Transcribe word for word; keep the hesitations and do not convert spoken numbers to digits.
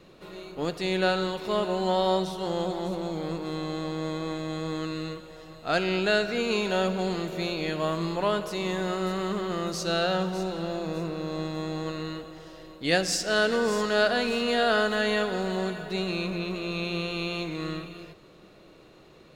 قتل الخراصون الذين هم في غمرة ساهون يسألون أيان يوم الدين